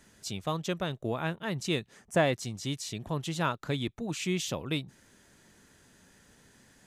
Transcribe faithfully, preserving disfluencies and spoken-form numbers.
警方侦办国安案件，在紧急情况之下可以不需手令。